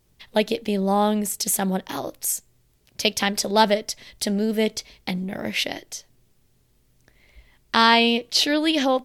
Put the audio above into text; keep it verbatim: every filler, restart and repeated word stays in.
like it belongs to someone else. Take time to love it, to move it, and nourish it. I truly hope